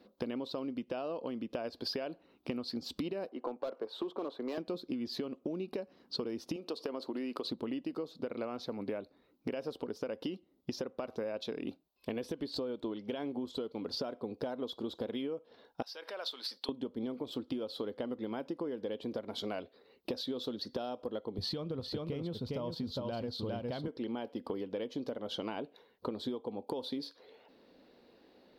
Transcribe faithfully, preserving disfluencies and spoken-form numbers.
Tenemos a un invitado o invitada especial que nos inspira y comparte sus conocimientos y visión única sobre distintos temas jurídicos y políticos de relevancia mundial. Gracias por estar aquí y ser parte de H D I. En este episodio tuve el gran gusto de conversar con Carlos Cruz Carrillo acerca de la solicitud de opinión consultiva sobre cambio climático y el derecho internacional, que ha sido solicitada por la Comisión de los Pequeños, los pequeños Estados Insulares sobre el cambio climático y el derecho internacional, conocido como COSIS,